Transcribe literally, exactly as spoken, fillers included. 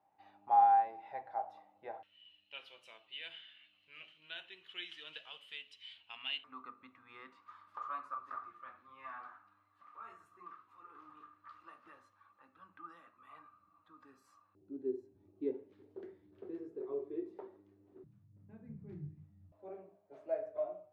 My haircut, yeah. That's what's up here. No, nothing crazy on the outfit. I might look a bit weird. Trying something different. Yeah. Why is this thing following me like this? Like, don't do that, man. Do this. Do this. Here. This is the outfit. Nothing crazy. Putting the slides on.